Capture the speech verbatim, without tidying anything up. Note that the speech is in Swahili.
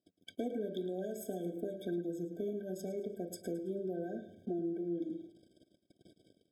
Edward Lowassa alikuwa kiongozi pendwa zaidi katika jimbo la Monduli.